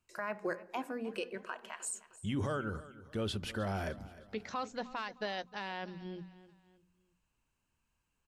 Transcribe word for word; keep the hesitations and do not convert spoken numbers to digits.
Subscribe wherever you get your podcasts. You heard her. Go subscribe. Because of the fact that um,